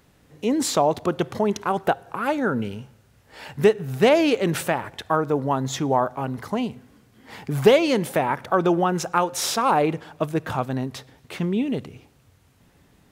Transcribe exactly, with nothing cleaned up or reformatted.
insult, but to point out the irony that they, in fact, are the ones who are unclean. They, in fact, are the ones outside of the covenant community.